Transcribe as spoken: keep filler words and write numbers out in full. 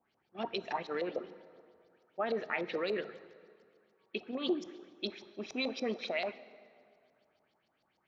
What is iterator? What is iterator? It means if, if you can check